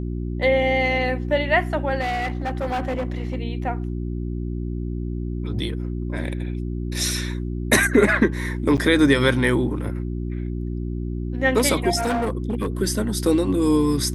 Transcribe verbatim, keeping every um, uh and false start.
E per il resto, qual è la tua materia preferita? Oddio, eh, non credo di averne una. Non Neanche so, io. quest'anno però quest'anno sto andando